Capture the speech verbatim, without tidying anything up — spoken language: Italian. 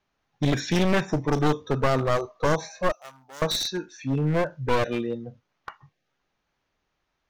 Il film fu prodotto dalla Althoff-Ambos Film Berlin.